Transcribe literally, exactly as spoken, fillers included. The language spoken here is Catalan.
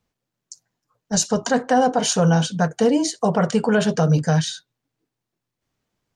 Es pot tractar de persones, bacteris o partícules atòmiques.